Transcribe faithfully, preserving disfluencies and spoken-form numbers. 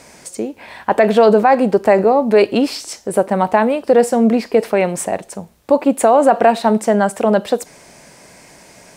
a także odwagi do tego, by iść za tematami, które są bliskie Twojemu sercu. Póki co zapraszam Cię na stronę przed